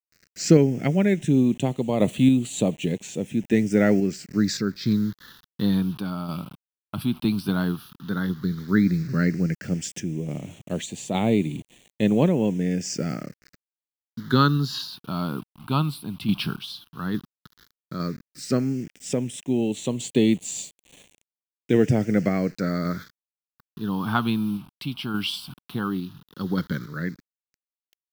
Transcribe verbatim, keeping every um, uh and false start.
So I wanted to talk about a few subjects, a few things that I was researching, and uh, a few things that I've that I've been reading. Right when it comes to uh, our society, and one of them is uh, guns, uh, guns and teachers. Right, uh, some some schools, some states, they were talking about uh, you know having teachers carry a weapon. Right,